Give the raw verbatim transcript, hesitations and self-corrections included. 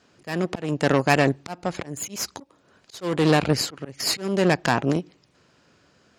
Vaticano para interrogar al Papa Francisco sobre la resurrección de la carne,